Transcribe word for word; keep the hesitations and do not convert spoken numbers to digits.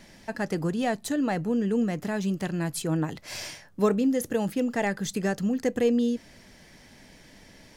categoria cel mai bun lungmetraj internațional. Vorbim despre un film care a câștigat multe premii.